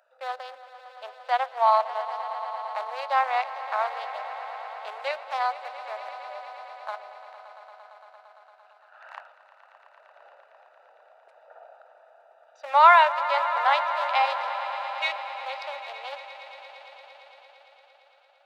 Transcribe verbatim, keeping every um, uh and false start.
building instead of wall building, and redirect our living in new paths of services. Amen. Tomorrow begins the nineteen eighty Student Mission in East